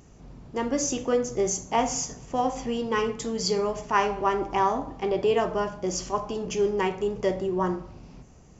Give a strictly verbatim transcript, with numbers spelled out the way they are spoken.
Number sequence IS S four three nine two Zero five one L and Date of birth IS fourteen June nineteen thirty one